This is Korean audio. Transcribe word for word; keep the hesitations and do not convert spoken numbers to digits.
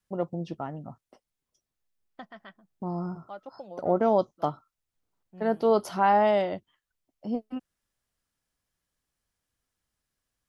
우리 범주가 아닌 것 같아. 와, 아, 조금 어려웠어. 어려웠다. 음, 그래도 잘